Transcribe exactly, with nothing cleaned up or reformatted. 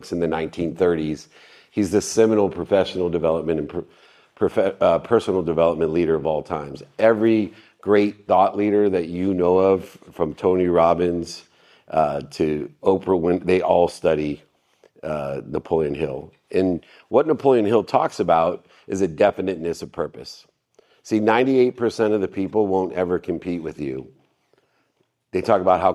in the nineteen thirties. He's the seminal professional development and pro, prof, uh, personal development leader of all times. Every great thought leader that you know of, from Tony Robbins uh, to Oprah, when they all study uh, Napoleon Hill. And what Napoleon Hill talks about is a definiteness of purpose. See, ninety-eight percent of the people won't ever compete with you. They talk about how